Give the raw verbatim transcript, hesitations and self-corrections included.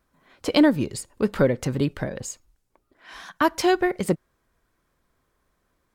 to interviews with productivity pros. October is a